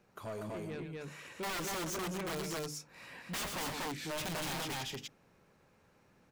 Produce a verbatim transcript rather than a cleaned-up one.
Halljon. Igen, igen. Nem, az igaz, igaz. Befolyik is, más egy